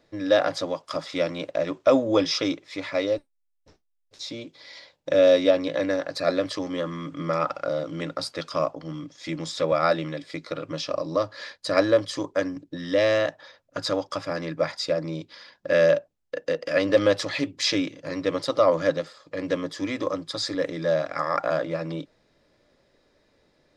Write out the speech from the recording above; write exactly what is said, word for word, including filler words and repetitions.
لا أتوقّف، يعني أ أول شيء في حياتي آآ يعني أنا اتعلمته من مع آآ من أصدقاء هم في مستوى عالي من الفكر ما شاء الله. تعلمت أن لا أتوقّف عن البحث، يعني آآ أ عندما تحب شيء، عندما تضع هدف، عندما تريد أن تصل إلى ع يعني